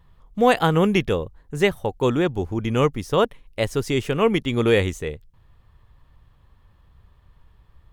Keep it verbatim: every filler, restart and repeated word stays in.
মই আনন্দিত যে সকলোৱে বহুদিনৰ পিছত এছ'চিয়েশ্যনৰ মিটিঙলৈ আহিছে